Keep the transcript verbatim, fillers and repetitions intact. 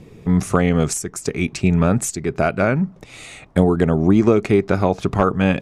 frame of six to eighteen months to get that done. And we're going to relocate the health department